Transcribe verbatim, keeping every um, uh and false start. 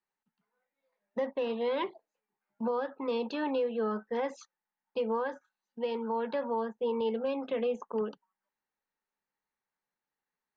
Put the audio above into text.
The parents, both native New Yorkers, divorced when Walter was in elementary school.